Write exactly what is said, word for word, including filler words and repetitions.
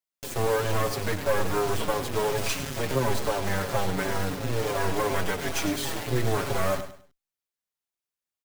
For, you know, it's a big part of their responsibility. They can always call me or call the mayor or one of my deputy chiefs. We can work it out.